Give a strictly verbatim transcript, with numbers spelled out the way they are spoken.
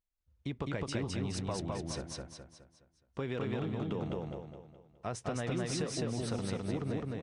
И покатил вниз по улице. Повернул к дому. Остановился у мусорной урны